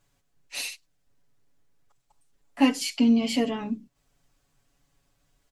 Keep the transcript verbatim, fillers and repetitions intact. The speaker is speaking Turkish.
Kaç gün yaşarım?